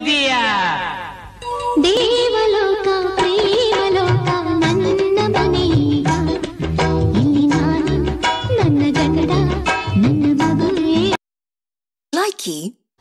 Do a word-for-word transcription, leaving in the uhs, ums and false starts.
दिया देवलोक प्रेमलोक नन्न मनेग इल्ली नानु नन्न गंड नन्न मगुवे Likey